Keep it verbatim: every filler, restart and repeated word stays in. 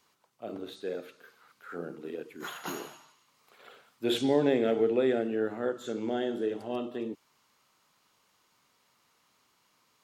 on the staff currently at your school. This morning, I would lay on your hearts and minds a haunting